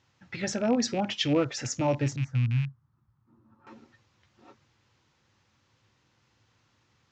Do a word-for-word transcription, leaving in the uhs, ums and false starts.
because I've always wanted to work as a small business owner.